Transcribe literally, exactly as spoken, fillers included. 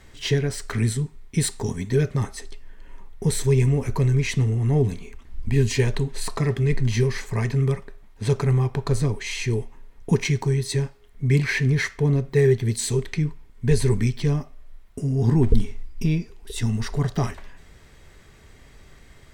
через кризу із ковід дев'ятнадцять. У своєму економічному оновленні бюджету скарбник Джош Фрайденберг, зокрема, показав, що очікується більше ніж понад дев'ять відсотків безробіття у грудні і в цьому ж кварталі.